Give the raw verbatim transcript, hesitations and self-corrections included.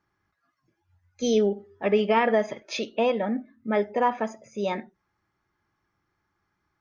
Kiu rigardas ĉielon, maltrafas sian.